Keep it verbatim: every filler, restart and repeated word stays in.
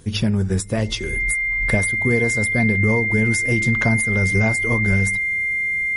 with the statue. Kasukuwere suspended all Gweru's eighteen councillors last August